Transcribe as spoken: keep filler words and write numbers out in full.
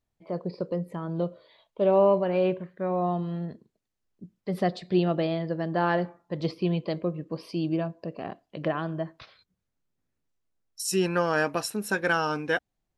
a cui sto pensando, però vorrei proprio mh, pensarci prima bene dove andare per gestirmi il tempo il più possibile, perché è grande. Sì, no, è abbastanza grande.